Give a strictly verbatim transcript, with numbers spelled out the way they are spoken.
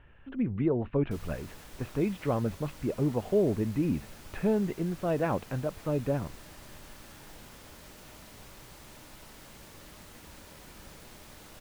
To be real photoplays, the stage dramas must be overhauled indeed, turned inside out and upside down.